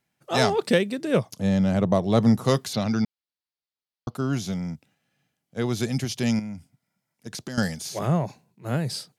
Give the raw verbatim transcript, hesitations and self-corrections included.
Oh, yeah. Okay, good deal. And I had about eleven cooks, one hundred workers, and it was an interesting experience. Wow, nice.